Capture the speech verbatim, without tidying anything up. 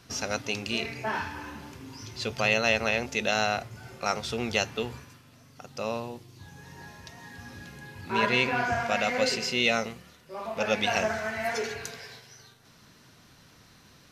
sangat tinggi supaya layang-layang tidak langsung jatuh atau miring pada posisi yang berlebihan.